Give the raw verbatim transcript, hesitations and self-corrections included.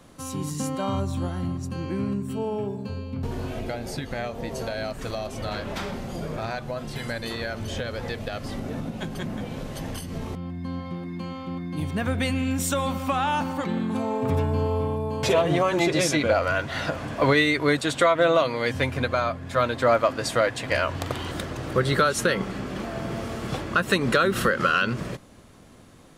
Sees the stars rise, the moon fall. I'm going super healthy today after last night. I had one too many um, sherbet dib dabs. You've never been so far from home. Yeah, you won't need your seatbelt, man. We, we're just driving along and we're thinking about trying to drive up this road. Check it out. What do you guys think? I think go for it, man.